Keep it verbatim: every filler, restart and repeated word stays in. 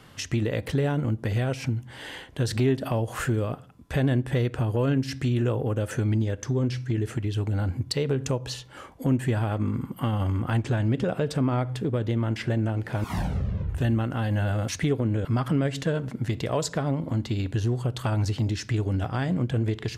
Spiele erklären und beherrschen. Das gilt auch für Pen-and-Paper-Rollenspiele oder für Miniaturenspiele, für die sogenannten Tabletops. Und wir haben ähm, einen kleinen Mittelaltermarkt, über den man schlendern kann. Wenn man eine Spielrunde machen möchte, wird die ausgehangen und die Besucher tragen sich in die Spielrunde ein und dann wird gespielt.